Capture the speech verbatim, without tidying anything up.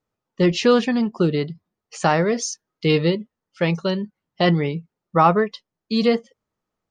Their children included Cyrus, David, Franklin, Henry, Robert, Edith,